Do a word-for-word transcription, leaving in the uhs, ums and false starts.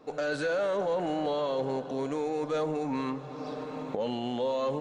أزاغ الله قلوبهم والله